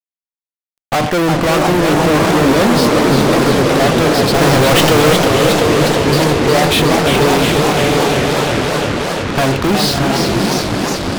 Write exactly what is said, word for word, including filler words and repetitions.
After implanting the intraocular lens, the contact system is washed away. This is the reaction of ankles.